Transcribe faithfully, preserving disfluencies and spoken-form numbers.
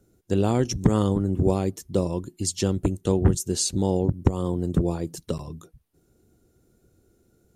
The large brown and white dog is jumping towards the small brown and white dog.